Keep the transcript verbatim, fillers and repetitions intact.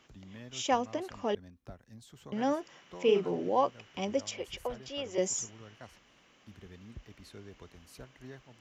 Shelton Colonel, Faber Walk, and the Church of Jesus.